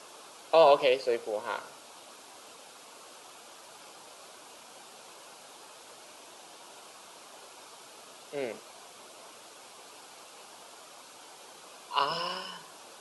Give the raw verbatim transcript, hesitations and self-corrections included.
哦 ，OK， 水果哈。嗯。啊。